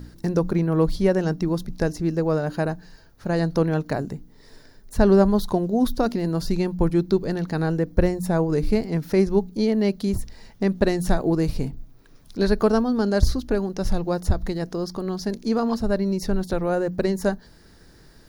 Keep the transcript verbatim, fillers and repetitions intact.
endocrinología del antiguo Hospital Civil de Guadalajara, Fray Antonio Alcalde. Saludamos con gusto a quienes nos siguen por YouTube en el canal de Prensa U D G, en Facebook y en X en Prensa U D G. Les recordamos mandar sus preguntas al WhatsApp que ya todos conocen y vamos a dar inicio a nuestra rueda de prensa